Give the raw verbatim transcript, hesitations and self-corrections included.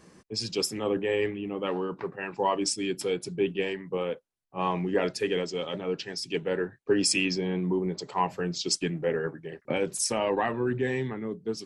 this is just another game, you know, that we're preparing for. Obviously, it's a it's a big game, but um, we got to take it as a, another chance to get better. Preseason, moving into conference, just getting better every game. Uh, it's a rivalry game. I know there's